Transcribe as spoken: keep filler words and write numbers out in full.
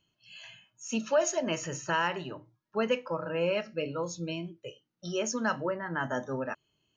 Si fuese necesario, puede correr velozmente y es una buena nadadora.